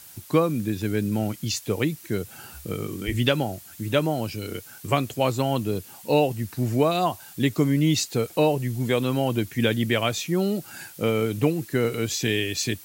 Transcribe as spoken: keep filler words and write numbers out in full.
comme des événements historiques, euh, évidemment. Évidemment, je, vingt-trois ans de, hors du pouvoir, les communistes hors du gouvernement depuis la libération, euh, donc euh, c'est, c'est